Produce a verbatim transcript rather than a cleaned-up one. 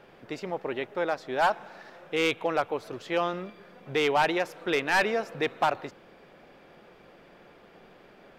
Importantísimo proyecto de la ciudad, eh, con la construcción de varias plenarias de participación